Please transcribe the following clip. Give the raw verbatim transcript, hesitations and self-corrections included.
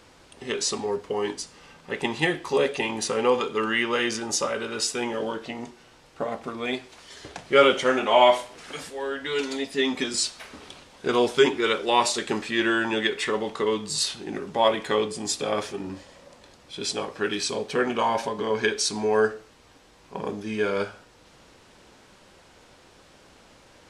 hit some more points. I can hear clicking, so I know that the relays inside of this thing are working properly. You got to turn it off before doing anything, because it'll think that it lost a computer and you'll get trouble codes, you know, body codes and stuff, and it's just not pretty. So I'll turn it off. I'll go hit some more on the uh,